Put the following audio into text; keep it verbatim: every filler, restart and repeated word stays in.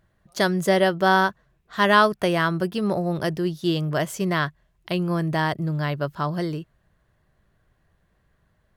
ꯆꯝꯖꯔꯕ ꯍꯔꯥꯎ ꯇꯌꯥꯝꯕꯒꯤ ꯃꯑꯣꯡ ꯑꯗꯨ ꯌꯦꯡꯕ ꯑꯁꯤꯅ ꯑꯩꯉꯣꯟꯗ ꯅꯨꯡꯉꯥꯏꯕ ꯐꯥꯎꯍꯜꯂꯤ ꯫